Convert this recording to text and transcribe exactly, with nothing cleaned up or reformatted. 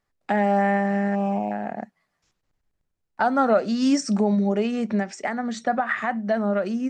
آه انا رئيس جمهورية نفسي، انا مش تبع حد، انا رئيس